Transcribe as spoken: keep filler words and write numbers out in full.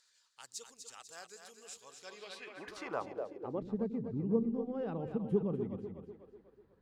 আজ যখন যাতায়াতের জন্য সরকারি বাসে উঠছিলাম, আমার সেটাকে দুর্গন্ধময় আর অসহ্যকর লেগেছে।